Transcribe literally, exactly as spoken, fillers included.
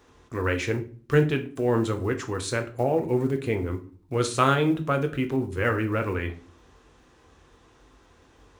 declaration, printed forms of which were sent all over the kingdom, was signed by the people very readily.